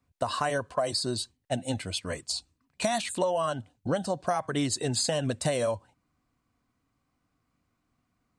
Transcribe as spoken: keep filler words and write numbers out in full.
the higher prices and interest rates. Cash flow on rental properties in San Mateo